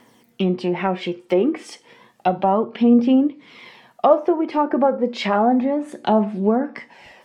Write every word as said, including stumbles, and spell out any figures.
into how she thinks about painting. Also, we talk about the challenges of work.